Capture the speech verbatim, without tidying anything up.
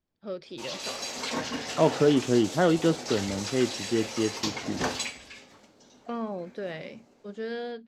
合体的手机。哦，可以可以，它有一个水门可以直接接出去。哦，对，我觉得